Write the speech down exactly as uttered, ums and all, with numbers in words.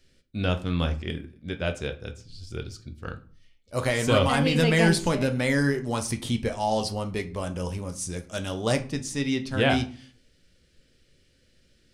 Nothing like it. That's it. That's just that is confirmed. Okay, so, I mean, the mayor's point, the mayor wants to keep it all as one big bundle. He wants an elected city attorney. Yeah.